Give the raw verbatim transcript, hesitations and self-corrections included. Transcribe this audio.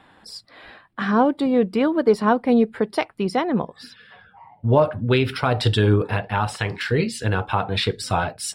How do you deal with this? How can you protect these animals? What we've tried to do at our sanctuaries and our partnership sites